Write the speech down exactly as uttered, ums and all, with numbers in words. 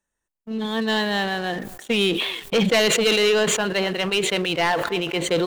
No, no, no, no, no. Sí, este, a veces yo le digo eso a Andrés y Andrés me dice, mira, tiene que ser